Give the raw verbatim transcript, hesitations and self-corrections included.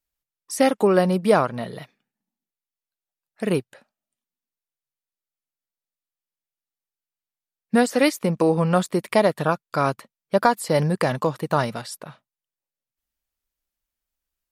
Serkulleni Bjarnelle. R I P. Myös ristinpuuhun nostit kädet rakkaat ja katseen mykän kohti taivasta.